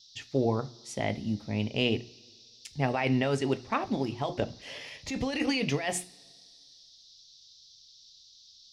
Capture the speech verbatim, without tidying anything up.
for said Ukraine aid. Now, Biden knows it would probably help him to politically address